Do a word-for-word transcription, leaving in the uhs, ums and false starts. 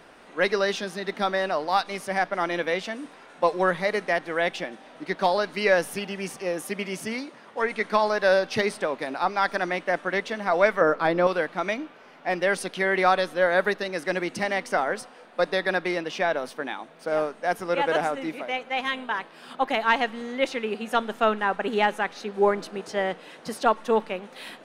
Regulations need to come in. A lot needs to happen on innovation, but we're headed that direction. You could call it via C D B, uh, C B D C, or you could call it a Chase token. I'm not going to make that prediction. However, I know they're coming, and their security audits, their everything is going to be ten X Rs, but they're going to be in the shadows for now. So yeah. that's a little yeah, bit of how DeFi. They, they hang back. Okay, I have literally, he's on the phone now, but he has actually warned me to, to stop talking.